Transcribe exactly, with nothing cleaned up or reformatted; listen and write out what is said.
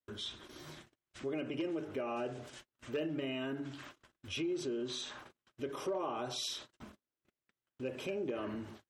We're going to begin with God, then man, Jesus, the cross, the kingdom,